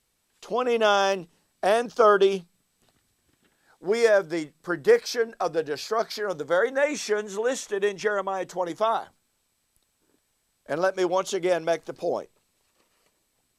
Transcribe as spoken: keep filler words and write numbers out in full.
twenty-nine, and thirty, we have the prediction of the destruction of the very nations listed in Jeremiah twenty-five. And let me once again make the point.